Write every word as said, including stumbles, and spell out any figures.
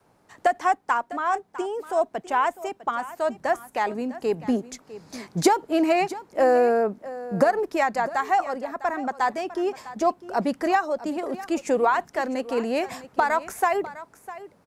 तथा तापमान तीन सौ पचास से पाँच सौ दस केल्विन के बीच जब इन्हें गर्म किया जाता है। और यहाँ पर हम बता दें कि जो अभिक्रिया होती है उसकी शुरुआत करने के लिए पेरोक्साइड